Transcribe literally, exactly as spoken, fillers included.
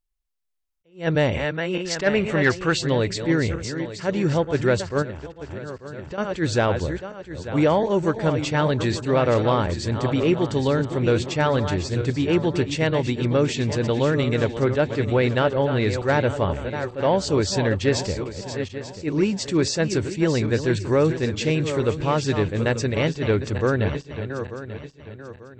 A M A, stemming from your personal experience, how do you help address burnout? Doctor Zaubler, we all overcome challenges throughout our lives, and to be able to learn from those challenges and to be able to channel the emotions and the learning in a productive way not only is gratifying, but also is synergistic. It leads to a sense of feeling that there's growth and change for the positive, and that's an antidote to burnout.